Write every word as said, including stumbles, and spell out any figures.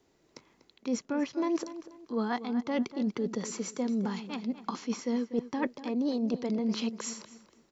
Disbursements were entered into the system by an officer without any independent checks.